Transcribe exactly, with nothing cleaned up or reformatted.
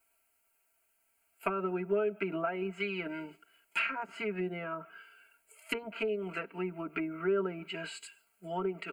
Father, we won't be lazy and passive in our thinking that we would be really just wanting to